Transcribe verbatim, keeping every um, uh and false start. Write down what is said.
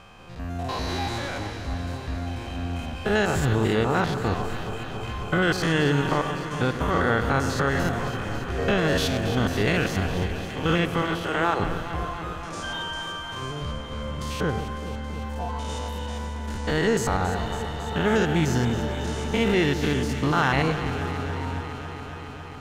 It is odd. Whatever the reason, maybe it is lie.